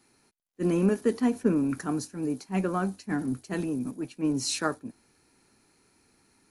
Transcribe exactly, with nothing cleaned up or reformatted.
The name of the typhoon comes from the Tagalog term "talim", which means sharpness.